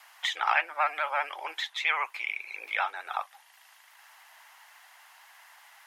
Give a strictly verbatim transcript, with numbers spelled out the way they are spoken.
zwischen Einwanderern und Cherokee-Indianern ab.